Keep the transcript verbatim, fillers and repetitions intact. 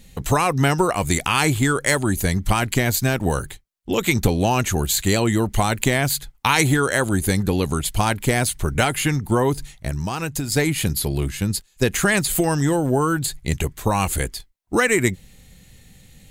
a proud member of the I Hear Everything Podcast Network. Looking to launch or scale your podcast? I Hear Everything delivers podcast production, growth, and monetization solutions that transform your words into profit. Ready to